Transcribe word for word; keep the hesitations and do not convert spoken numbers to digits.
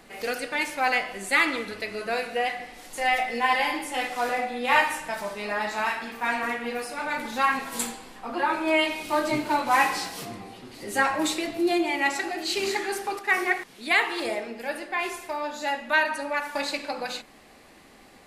Drodzy Państwo, ale zanim do tego dojdę, chcę na ręce kolegi Jacka Popielarza i pana Mirosława Grzanki ogromnie podziękować za uświetnienie naszego dzisiejszego spotkania. Ja wiem, drodzy Państwo, że bardzo łatwo się kogoś